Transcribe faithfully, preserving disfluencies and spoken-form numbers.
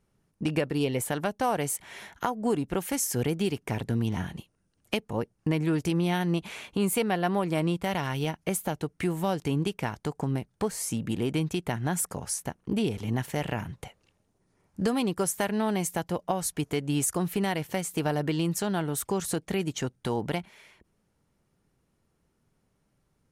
Di Gabriele Salvatores, auguri professore di Riccardo Milani. E poi, negli ultimi anni, insieme alla moglie Anita Raia, è stato più volte indicato come possibile identità nascosta di Elena Ferrante. Domenico Starnone è stato ospite di Sconfinare Festival a Bellinzona lo scorso tredici ottobre